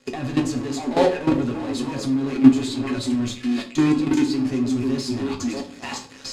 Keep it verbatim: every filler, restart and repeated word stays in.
evidence of this all over the place. We've got some really interesting customers doing interesting things with this now.